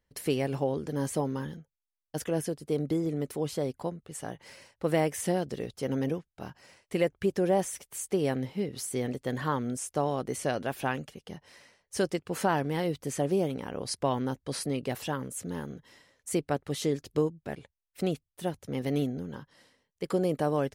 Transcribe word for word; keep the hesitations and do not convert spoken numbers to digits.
åt fel håll den här sommaren. Jag skulle ha suttit i en bil med två tjejkompisar på väg söderut genom Europa till ett pittoreskt stenhus i en liten hamnstad i södra Frankrike. Suttit på farmiga uteserveringar och spanat på snygga fransmän, sippat på kylt bubbel, fnittrat med väninnorna. Det kunde inte ha varit